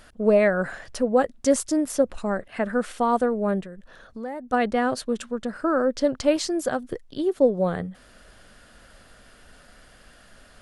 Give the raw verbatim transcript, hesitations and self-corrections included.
Where, to what distance apart, had her father wandered, led by doubts which were to her temptations of the evil one?